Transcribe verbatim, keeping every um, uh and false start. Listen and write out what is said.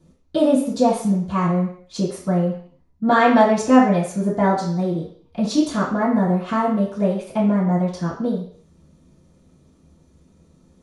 It is the jessamine pattern, she explained. My mother's governess was a Belgian lady, and she taught my mother how to make lace, and my mother taught me.